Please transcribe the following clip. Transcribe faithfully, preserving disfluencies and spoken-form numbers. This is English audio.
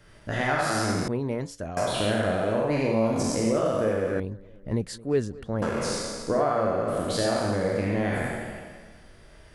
The house is in Queen Anne style, surrounded by well-made lawns, a wealth of evergreen and exquisite plants brought over from South America and Africa.